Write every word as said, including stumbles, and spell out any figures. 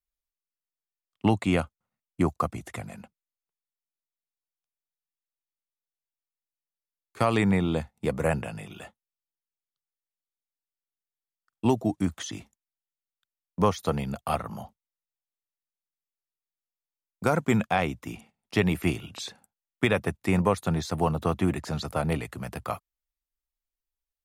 Lukija Jukka Pitkänen. Kalinille ja Brendanille. Luku yksi. Bostonin armo. Garpin äiti, Jenny Fields, pidätettiin Bostonissa vuonna tuhatyhdeksänsataaneljäkymmentäkaksi.